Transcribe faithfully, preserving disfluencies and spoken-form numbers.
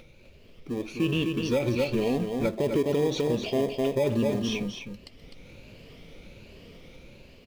Pour Philippe Zarifian, la compétence comprend trois dimensions.